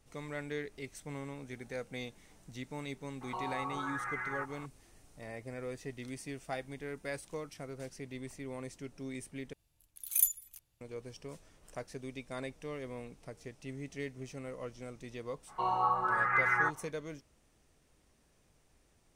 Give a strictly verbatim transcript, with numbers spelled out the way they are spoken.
কমব্র্যান্ডের এক্সপোনোনো, যেটিতে আপনি জিপন ইপন দুইটি লাইনে ইউজ করতে পারবেন। এখানে রয়েছে ডিবিসির ফাইভ মিটারের প্যাস কর্ড, সাথে থাকছে ডিবিসির one is to two split, যথেষ্ট থাকছে দুইটি কানেক্টর এবং থাকছে TV trade ভিশনের original TJ box. একটা ফুল সেটআপের